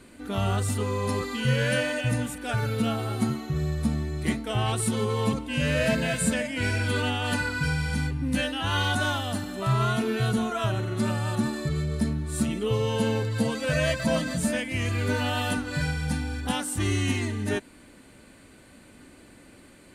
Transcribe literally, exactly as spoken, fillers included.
caso tiene buscarla? ¿Qué caso tiene seguirla? De nada vale adorarla si no podré conseguirla así de